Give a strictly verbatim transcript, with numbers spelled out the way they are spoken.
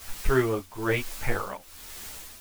through a great peril.